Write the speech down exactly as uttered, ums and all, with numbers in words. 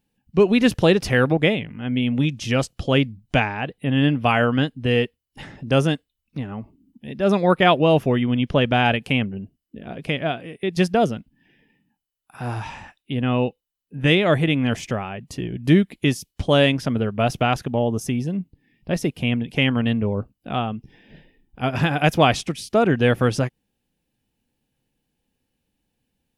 But we just played a terrible game. I mean, we just played bad in an environment that doesn't, you know, it doesn't work out well for you when you play bad at Camden. Uh, it just doesn't. Uh, you know, they are hitting their stride, too. Duke is playing some of their best basketball of the season. Did I say Camden, Cameron Indoor? Um, uh, that's why I st- stuttered there for a second.